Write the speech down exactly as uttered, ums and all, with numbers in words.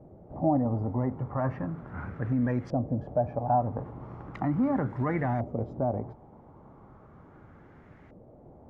point, it was the Great Depression, but he made something special out of it. And he had a great eye for aesthetics.